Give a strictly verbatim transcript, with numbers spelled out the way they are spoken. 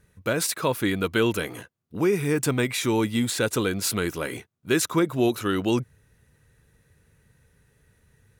Best coffee in the building. We're here to make sure you settle in smoothly. This quick walkthrough will